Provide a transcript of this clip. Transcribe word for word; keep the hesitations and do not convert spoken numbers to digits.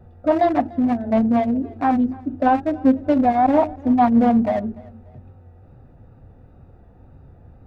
Con la nazionale Bell ha disputato sette gare segnando un gol.